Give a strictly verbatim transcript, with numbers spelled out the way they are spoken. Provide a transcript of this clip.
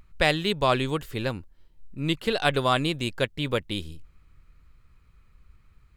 पैह्‌ली Bollywood film Nikhil Advani दी कट्टी-बट्टी ही।